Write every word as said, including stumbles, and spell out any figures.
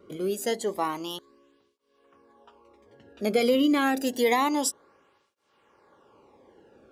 Luisa Giovanni. Në Galerinë e Artit Tiranës